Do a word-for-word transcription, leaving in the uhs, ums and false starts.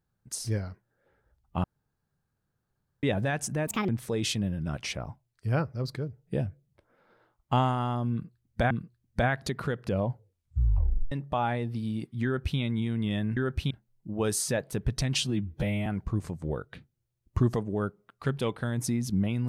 Yeah. Um, yeah, that's that's kind of inflation in a nutshell. Yeah, that was good. Yeah. Um, back back to crypto. And by the European Union, European was set to potentially ban proof of work. Proof of work cryptocurrencies mainly